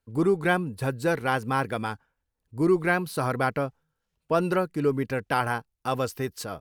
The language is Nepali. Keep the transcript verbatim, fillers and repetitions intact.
गुरुग्राम झज्जर राजमार्गमा गुरुग्राम सहरबाट पन्ध्र किलोमिटर टाढा अवस्थित छ।